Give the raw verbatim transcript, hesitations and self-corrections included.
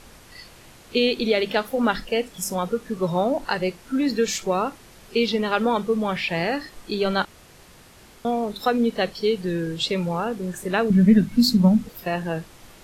Et il y a les Carrefour Market qui sont un peu plus grands, avec plus de choix et généralement un peu moins cher. Et il y en a en trois minutes à pied de chez moi, donc c'est là où je vais le plus souvent pour faire